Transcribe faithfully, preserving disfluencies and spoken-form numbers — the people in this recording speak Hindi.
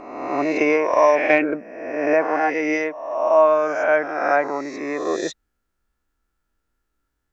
होनी चाहिए और हैंड ब्लैक होना चाहिए और राइट होनी चाहिए। तो इस